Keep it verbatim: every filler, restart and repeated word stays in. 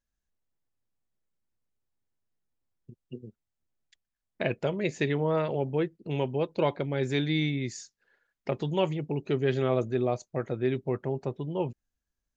É, também seria uma, uma boa, uma boa troca, mas eles. Tá tudo novinho, pelo que eu vi as janelas dele lá, as portas dele, o portão tá tudo novo.